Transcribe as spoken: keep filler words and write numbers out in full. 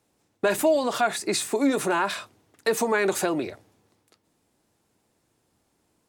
Mijn volgende gast is voor u een vraag en voor mij nog veel meer.